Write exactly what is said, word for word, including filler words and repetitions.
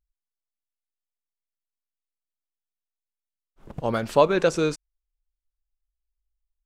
Oh, mein Vorbild, das ist